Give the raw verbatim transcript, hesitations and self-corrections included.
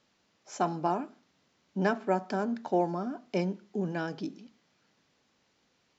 Sambar Navratan Korma and Unagi